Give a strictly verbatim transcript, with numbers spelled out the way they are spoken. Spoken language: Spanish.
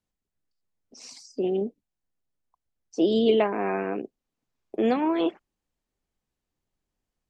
Sí, sí, la... No es